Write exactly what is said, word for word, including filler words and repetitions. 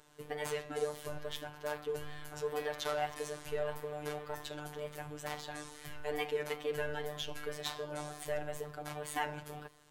Éppen ezért nagyon fontosnak tartjuk az óvoda család között kialakuló jó kapcsolat létrehozását. Ennek érdekében nagyon sok közös programot szervezünk, ahol számítunk